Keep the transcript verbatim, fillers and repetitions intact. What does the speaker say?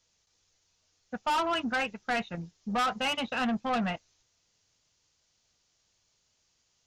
The following Great Depression brought Danish unemployment